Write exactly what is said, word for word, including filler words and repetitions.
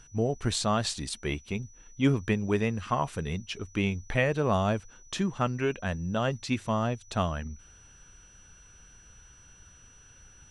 More precisely speaking, you have been within half an inch of being paired alive two hundred ninety-five times.